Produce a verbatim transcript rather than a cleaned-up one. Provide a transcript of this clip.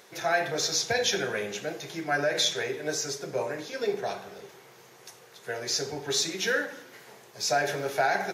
tied to a suspension arrangement to keep my legs straight and assist the bone in healing properly. It's a fairly simple procedure, aside from the fact that